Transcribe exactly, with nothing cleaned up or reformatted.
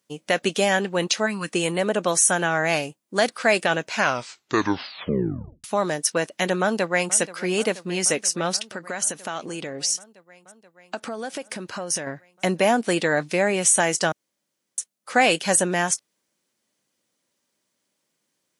that began when touring with the inimitable Sun Ra led Craig on a path that of performance with and among the ranks of creative music's most progressive thought leaders. A prolific composer and band leader of various sized ensembles, Craig has amassed